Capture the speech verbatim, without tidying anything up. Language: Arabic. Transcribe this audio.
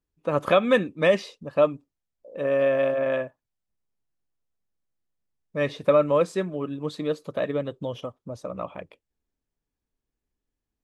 انت هتخمن؟ ماشي نخمن. آه... ماشي، ثمان مواسم والموسم يا اسطى تقريبا اتناشر مثلا او حاجه.